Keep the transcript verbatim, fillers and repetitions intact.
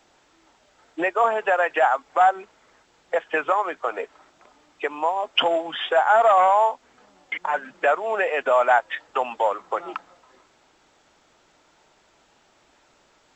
نگاه درجه اول اقتضا میکنه که ما توسعه را از درون عدالت دنبال کنیم.